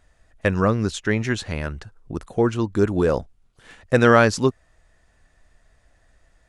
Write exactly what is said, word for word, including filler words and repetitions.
and wrung the stranger's hand with cordial good will, and their eyes looked